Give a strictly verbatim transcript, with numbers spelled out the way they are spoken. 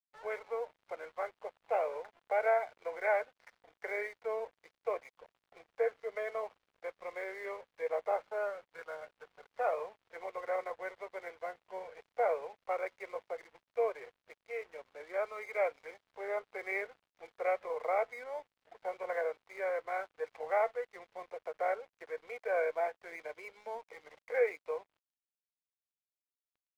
acuerdo con el Banco Estado para lograr un crédito histórico, un tercio menos del promedio de la tasa de la, del mercado. Hemos logrado un acuerdo con el Banco Estado para que los agricultores pequeños, medianos y grandes puedan tener un trato rápido, usando la garantía además del FOGAPE, que es un fondo estatal que permite además este dinamismo en el crédito.